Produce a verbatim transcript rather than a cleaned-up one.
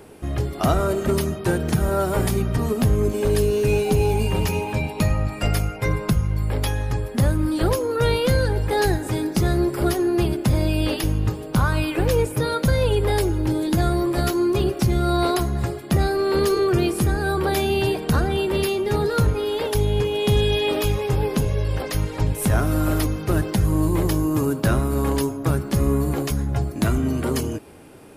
आलुम तथाई पुनी